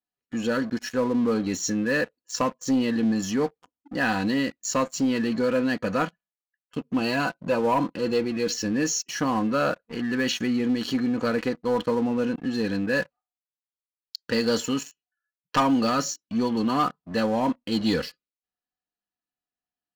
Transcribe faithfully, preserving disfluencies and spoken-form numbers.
Güzel, güçlü alım bölgesinde. Sat sinyalimiz yok. Yani sat sinyali görene kadar tutmaya devam edebilirsiniz. Şu anda elli beş ve yirmi iki günlük hareketli ortalamaların üzerinde Pegasus tam gaz yoluna devam ediyor.